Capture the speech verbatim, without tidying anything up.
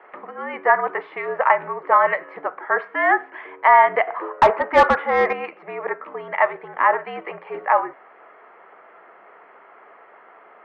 completely done with the shoes. I moved on to the purses, and I took the opportunity to be able to clean everything out of these in case I was